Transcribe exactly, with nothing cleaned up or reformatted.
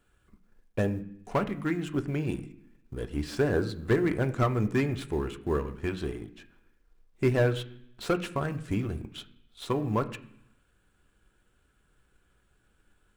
and quite agrees with me that he says very uncommon things for a squirrel of his age. He has such fine feelings, so much